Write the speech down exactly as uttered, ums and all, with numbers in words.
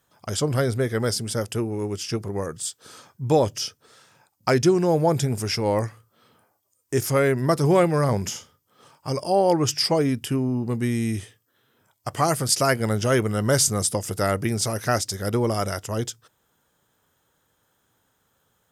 I sometimes make a mess of myself too with stupid words. But I do know one thing for sure. If I, no matter who I'm around, I'll always try to maybe, apart from slagging and jibing and messing and stuff like that, being sarcastic, I do a lot of that, right?